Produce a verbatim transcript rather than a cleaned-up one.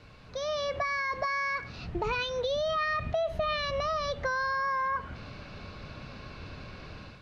के बाबा भंगिया पिसने को